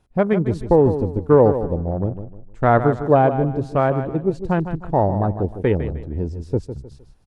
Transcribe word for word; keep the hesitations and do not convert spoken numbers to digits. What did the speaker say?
Having disposed of the girl for the moment, Travers Gladwin decided it was time to call Michael Phelan to his assistance.